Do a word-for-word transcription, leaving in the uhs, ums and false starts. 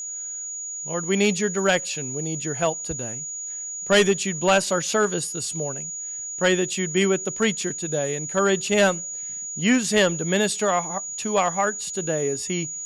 Lord, we need your direction. We need your help today. Pray that you'd bless our service this morning. Pray that you'd be with the preacher today. Encourage him. Use him to minister our, to our hearts today as he